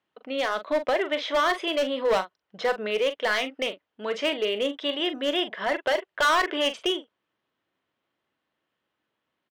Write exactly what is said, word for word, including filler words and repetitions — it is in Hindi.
अपनी आंखों पर विश्वास ही नहीं हुआ जब मेरे क्लाइंट ने मुझे लेने के लिए मेरे घर पर कार भेज दी।